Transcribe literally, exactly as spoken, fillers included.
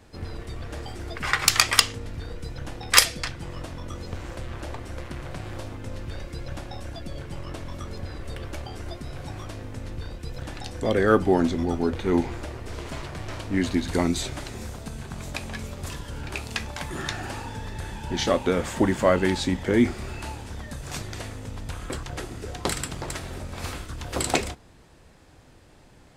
A lot of airbornes in World War Two used these guns. They shot the forty-five A C P.